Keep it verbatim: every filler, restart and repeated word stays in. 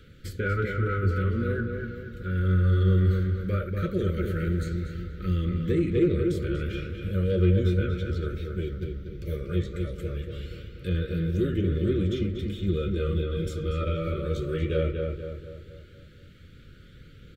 established when I was down there. Um, but a couple of my friends, um, they they learned Spanish. You know, well, they knew Spanish because they they born and raised in California. And, and we were getting really cheap tequila down in Ensenada, Rosarita.